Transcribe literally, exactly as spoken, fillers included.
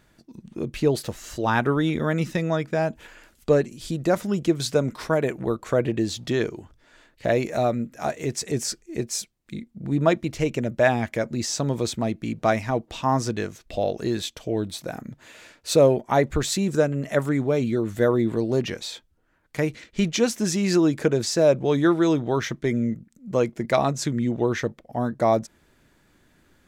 appeals to flattery or anything like that, but he definitely gives them credit where credit is due. Okay, um, it's it's it's we might be taken aback, at least some of us might be, by how positive Paul is towards them. So I perceive that in every way you're very religious. Okay, he just as easily could have said, well, you're really worshiping, like, the gods whom you worship aren't gods.